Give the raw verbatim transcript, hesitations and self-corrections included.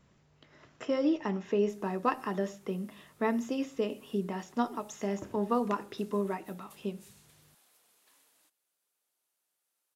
Clearly unfazed by what others think, Ramsay said he does not obsess over what people write about him.